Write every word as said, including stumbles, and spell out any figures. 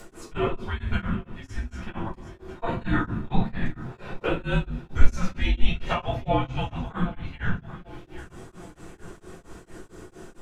Uh, right there. You see this camera? Right there. Okay. And then this is being camouflaged on the